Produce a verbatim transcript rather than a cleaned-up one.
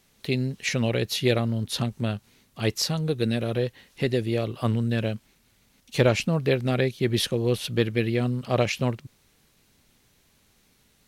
Տին շնորհեց երանուն ցանկը այդ ցանկը գներարե հետևյալ անունները Քերաշնոր Դերնարեկ եպիսկոպոս Բերբերյան առաջնորդ